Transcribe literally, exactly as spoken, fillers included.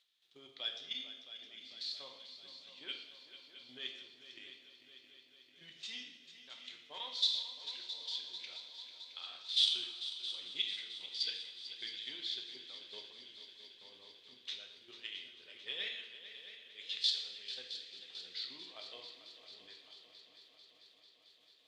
ne peut pas dire l'existence de Dieu, mais c'est utile, car je pense, et je pensais déjà à ceux qui croyaient, je pensais que Dieu s'était endormi pendant toute la durée de la guerre, et qu'il se réveillerait un jour alors qu'on n'est pas.